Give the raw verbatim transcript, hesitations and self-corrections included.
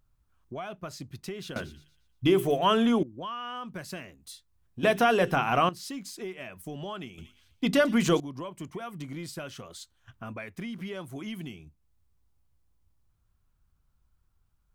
while precipitation dey for only one percent. Later, later, around six a m for morning, the temperature go drop to twelve degrees Celsius, and by three p m for evening,